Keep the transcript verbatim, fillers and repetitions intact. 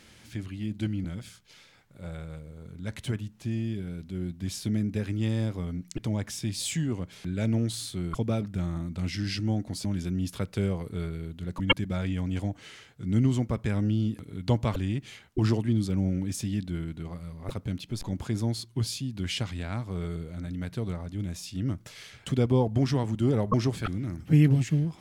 février deux mille neuf. Euh, l'actualité de, des semaines dernières euh, étant axée sur l'annonce euh, probable d'un, d'un jugement concernant les administrateurs euh, de la communauté Baha'i en Iran ne nous ont pas permis euh, d'en parler. Aujourd'hui, nous allons essayer de, de rattraper un petit peu, en présence aussi de Shahriar, euh, un animateur de la radio Nassim. Tout d'abord, bonjour à vous deux. Alors bonjour Ferdoun. Oui, bonjour.